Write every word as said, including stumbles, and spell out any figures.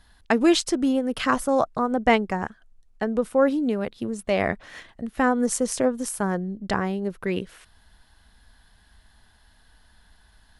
I wish to be in the castle on the Benga." And before he knew it, he was there, and found the sister of the sun dying of grief.